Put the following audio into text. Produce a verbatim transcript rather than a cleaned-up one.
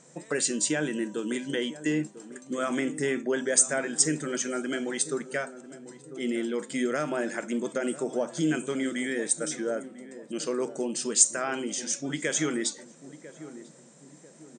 presencial en el dos mil veinte. Nuevamente vuelve a estar el Centro Nacional de Memoria Histórica en el orquidiorama del Jardín Botánico Joaquín Antonio Uribe de esta ciudad, no solo con su stand y sus publicaciones,